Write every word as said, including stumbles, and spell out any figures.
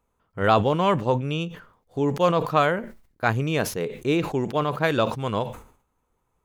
ৰাৱণৰ ভগ্নী শূৰ্পণখাৰ কাহিনী আছে, এই শূৰ্পণখাই লক্ষ্মণক